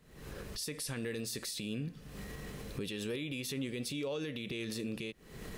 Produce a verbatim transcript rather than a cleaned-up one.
six hundred sixteen, which is very decent. You can see all the details in case